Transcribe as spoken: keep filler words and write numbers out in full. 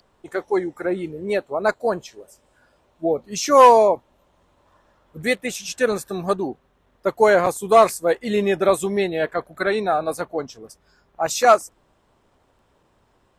никакой Украины нету, она кончилась. Вот. Еще в две тысячи четырнадцатом году такое государство или недоразумение, как Украина, она закончилась. А сейчас